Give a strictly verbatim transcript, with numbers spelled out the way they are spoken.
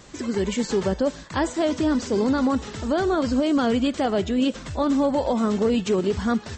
گزارش صحبت‌ها از حیات همسالانمان و موضوعهای مورد توجه آنها و آهنگ‌های جالب هم